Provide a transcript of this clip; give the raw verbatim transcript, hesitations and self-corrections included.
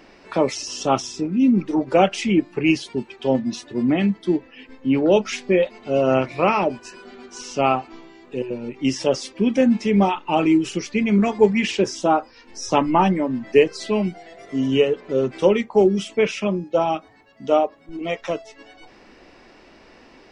kao sasvim drugačiji pristup tom instrumentu i uopšte rad sa, i sa studentima, ali u suštini mnogo više sa, sa manjom decom je toliko uspešan da, da nekad